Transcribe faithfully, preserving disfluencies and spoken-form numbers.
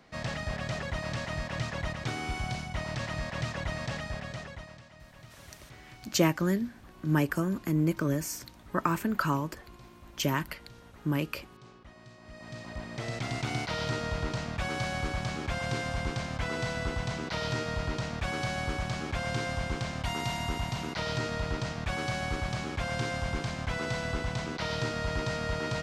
Jacqueline, Michael, and Nicholas were often called Jack, Mike,